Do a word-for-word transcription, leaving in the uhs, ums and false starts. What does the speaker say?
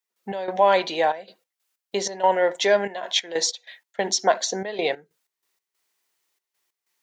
Neuwiedii is in honor of German naturalist Prince Maximilian.